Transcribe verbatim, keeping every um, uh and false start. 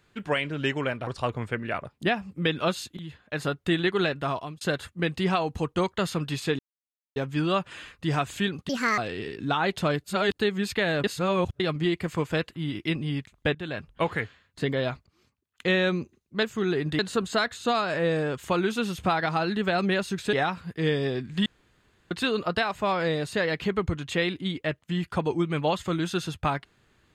branded Legoland, der har tredive komma fem milliarder. Ja, men også i, altså det er Legoland, der har omsat, men de har jo produkter, som de sælger videre. De har film, de har øh, legetøj. Så det vi skal så om vi kan få fat i ind i et bandeland. Okay. Tænker jeg. Øhm, men som sagt, så øh, forlystelsesparker har aldrig været mere succes. Ja, øh, lige på tiden, og derfor øh, ser jeg kæmpe potentiale i, at vi kommer ud med vores forlystelsespark